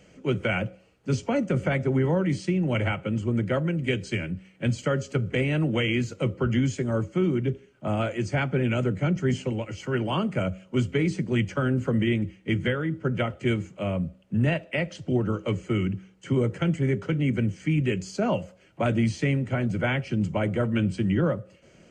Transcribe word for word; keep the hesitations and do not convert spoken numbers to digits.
with that, despite the fact that we've already seen what happens when the government gets in and starts to ban ways of producing our food. Uh, it's happened in other countries. Sri Lanka was basically turned from being a very productive um, net exporter of food to a country that couldn't even feed itself by these same kinds of actions by governments in Europe.